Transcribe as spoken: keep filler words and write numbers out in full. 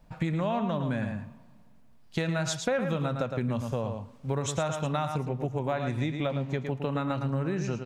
ταπεινώνομαι και να σπέβδω να ταπεινωθώ μπροστά στον άνθρωπο που έχω βάλει δίπλα μου και που τον αναγνωρίζω